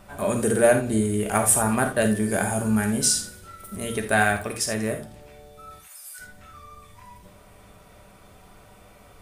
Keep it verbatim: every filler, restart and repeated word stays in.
orderan di Alfamart dan juga Harum Manis. Ini kita klik saja.